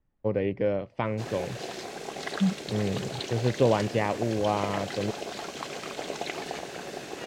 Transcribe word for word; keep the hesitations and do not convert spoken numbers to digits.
的一个放松，嗯，就是做完家务啊，整